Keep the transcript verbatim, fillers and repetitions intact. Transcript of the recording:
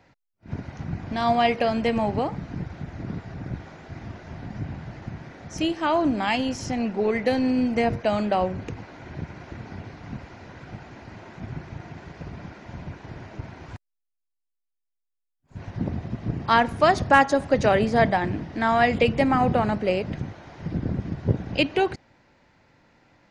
Now I'll turn them over. See how nice and golden they have turned out. Our first batch of kachoris are done. Now I'll take them out on a plate. It took